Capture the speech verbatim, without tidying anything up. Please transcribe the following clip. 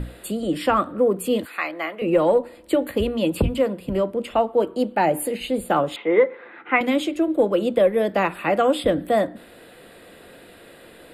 及以上入境海南旅游，就可以免签证停留不超过一百四十四小时。海南是中国唯一的热带海岛省份。